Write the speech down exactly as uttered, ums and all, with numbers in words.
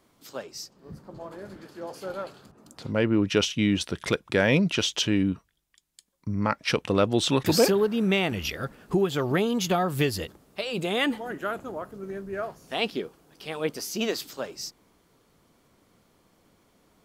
place. Let's come on in and get you all set up. So maybe we'll just use the clip gain just to match up the levels a little bit. Facility manager who has arranged our visit. Hey, Dan. Good morning, Jonathan. Welcome to the N B L. Thank you. I can't wait to see this place.